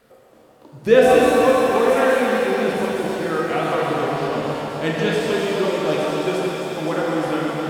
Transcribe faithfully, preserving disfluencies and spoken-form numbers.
This is what we're actually doing this here as our devotional. And just so you know, like, so this is for whatever reason,